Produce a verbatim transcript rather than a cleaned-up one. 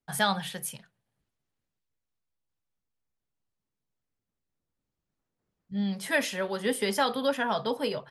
想象的事情。嗯，确实，我觉得学校多多少少都会有。